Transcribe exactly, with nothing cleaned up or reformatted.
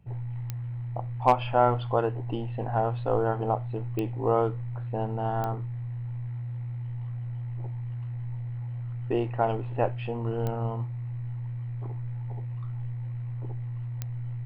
a posh house, quite a decent house, so we're having lots of big rugs and um, big kind of reception room.